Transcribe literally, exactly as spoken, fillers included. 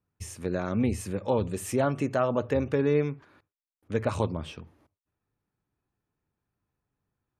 ולהעמיס ועוד, וסיימתי את ארבע טמפלים, וכך עוד משהו.